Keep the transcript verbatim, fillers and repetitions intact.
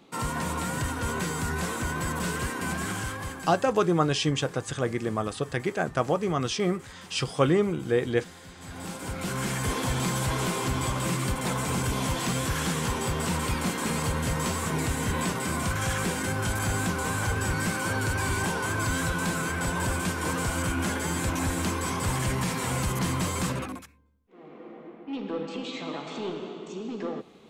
אל תעבוד עם אנשים שאתה צריך להגיד למה לעשות, תגיד, תעבוד עם אנשים שיכולים ל...运动具手性及运动